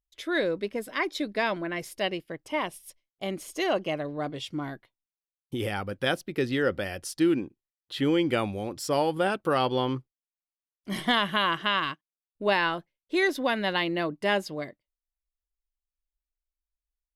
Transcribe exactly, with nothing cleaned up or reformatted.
True, because I chew gum when I study for tests and still get a rubbish mark. Yeah, but that's because you're a bad student. Chewing gum won't solve that problem. Ha ha ha. Well, here's one that I know does work.